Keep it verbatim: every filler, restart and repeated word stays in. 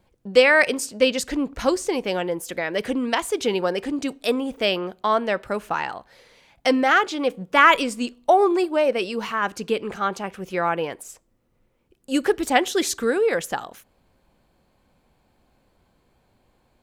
Their inst- they just couldn't post anything on Instagram. They couldn't message anyone. They couldn't do anything on their profile. Imagine if that is the only way that you have to get in contact with your audience. You could potentially screw yourself.